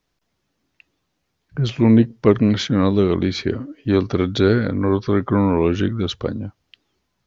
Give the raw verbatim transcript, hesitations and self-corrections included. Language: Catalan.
És l'únic parc nacional de Galícia, i el tretzè en ordre cronològic d'Espanya.